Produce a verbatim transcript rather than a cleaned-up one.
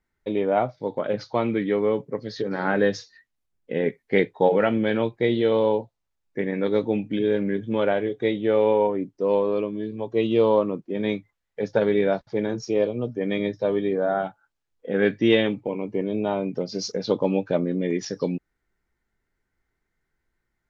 realidad fue cua- es cuando yo veo profesionales eh, que cobran menos que yo, teniendo que cumplir el mismo horario que yo y todo lo mismo que yo, no tienen estabilidad financiera, no tienen estabilidad eh, de tiempo, no tienen nada. Entonces eso como que a mí me dice como